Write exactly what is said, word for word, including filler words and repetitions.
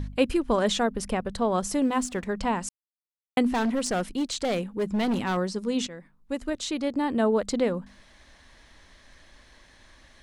A pupil as sharp as Capitola soon mastered her task, and found herself each day with many hours of leisure, with which she did not know what to do.